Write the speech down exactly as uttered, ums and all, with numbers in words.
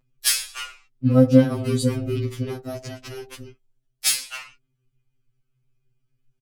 moja ongeza mbili tunapata tatu.